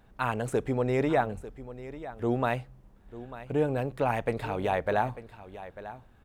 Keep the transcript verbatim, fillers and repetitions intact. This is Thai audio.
อ่านหนังสือพิมพ์วันนี้หรือยังรู้ไหมรู้ไหมเรื่องนั้นกลายเป็นข่าวใหญ่ไปแล้วเป็นข่าวใหญ่ไปแล้ว